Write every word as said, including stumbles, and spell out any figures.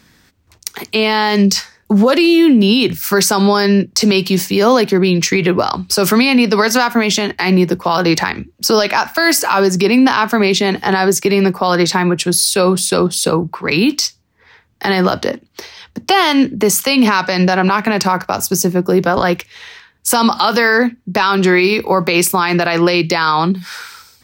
And what do you need for someone to make you feel like you're being treated well? So for me, I need the words of affirmation. I need the quality time. So like at first I was getting the affirmation and I was getting the quality time, which was so, so, so great. And I loved it. But then this thing happened that I'm not going to talk about specifically, but like some other boundary or baseline that I laid down